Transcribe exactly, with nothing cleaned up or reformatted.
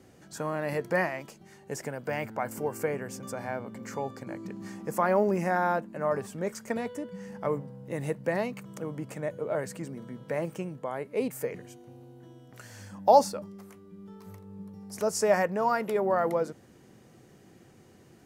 So when I hit bank, it's going to bank by four faders since I have a control connected. If I only had an artist mix connected, I would and hit bank, it would be connect, or excuse me, it would be banking by eight faders. Also, so let's say I had no idea where I was